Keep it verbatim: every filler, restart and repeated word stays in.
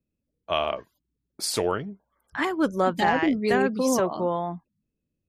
uh, soaring. I would love That'd that. Really that would cool. be so cool.